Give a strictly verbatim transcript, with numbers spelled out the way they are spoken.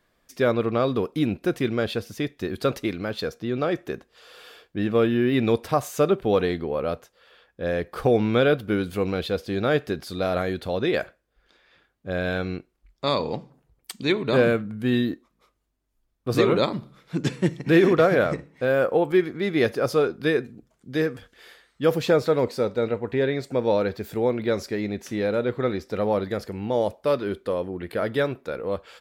Cristiano Ronaldo inte till Manchester City utan till Manchester United. Vi var ju inne och tassade på det igår att eh, kommer ett bud från Manchester United så lär han ju ta det. Ja, um, oh, det gjorde han. Eh, vi... Vad sa det gjorde du? han. Det gjorde han, ja. Eh, och vi, vi vet ju, alltså det, det, jag får känslan också att den rapporteringen som har varit ifrån ganska initierade journalister har varit ganska matad utav olika agenter. Och